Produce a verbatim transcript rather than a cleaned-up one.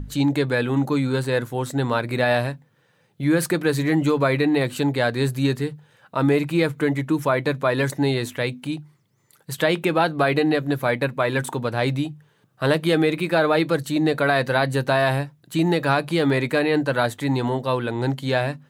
چین کے بیلون کو U S air force نے مار گرایا ہے۔ یو ایس کے پریزیڈنٹ جو بائیڈن نے ایکشن کے آدیش دیے تھے۔ امریکی F twenty two fighter pilots نے یہ اسٹرائک کی۔ اسٹرائک کے بعد بائیڈن نے اپنے فائٹر پائلٹس کو بدھائی دی۔ حالانکہ امریکی کارروائی پر چین نے کڑا اعتراض جتایا ہے۔ چین نے کہا کہ امریکہ نے انترراشٹریہ نیاموں کا النگھن کیا ہے